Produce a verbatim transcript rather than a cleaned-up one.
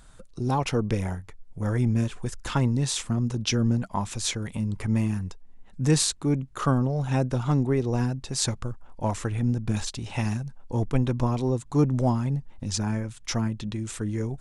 Lauterberg, where he met with kindness from the German officer in command. This good colonel had the hungry lad to supper, offered him the best he had, opened a bottle of good wine, as I have tried to do for you,